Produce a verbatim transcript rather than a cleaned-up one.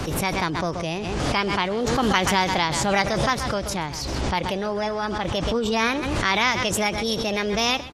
Tampoc, eh? Tant per uns com pels altres, sobretot pels cotxes, perquè no ho veuen, perquè pugen, ara aquests d'aquí tenen verd,